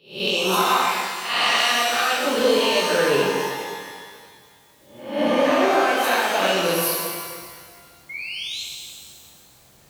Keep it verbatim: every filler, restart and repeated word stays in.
I completely agree.